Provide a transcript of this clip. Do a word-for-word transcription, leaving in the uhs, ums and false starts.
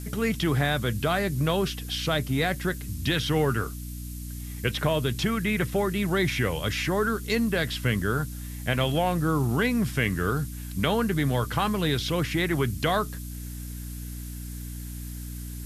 likely to have a diagnosed psychiatric disorder. It's called the two D to four D ratio, a shorter index finger and a longer ring finger, known to be more commonly associated with dark